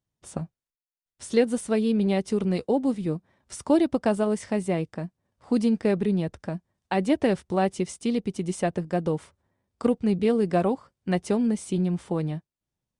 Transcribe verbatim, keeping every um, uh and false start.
Вслед за своей миниатюрной обувью вскоре показалась хозяйка, худенькая брюнетка, одетая в платье в стиле пятидесятых годов, крупный белый горох на темно-синем фоне.